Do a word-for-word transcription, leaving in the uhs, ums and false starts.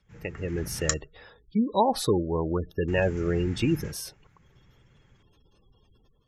at him and said, "You also were with the Nazarene Jesus."